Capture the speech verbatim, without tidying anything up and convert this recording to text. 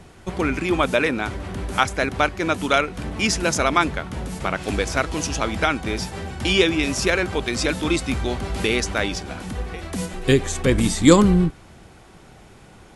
por el río Magdalena hasta el Parque Natural Isla Salamanca para conversar con sus habitantes y evidenciar el potencial turístico de esta isla. Expedición